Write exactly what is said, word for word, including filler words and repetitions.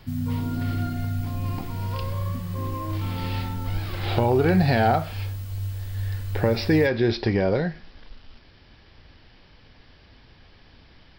Fold it in half, press the edges together,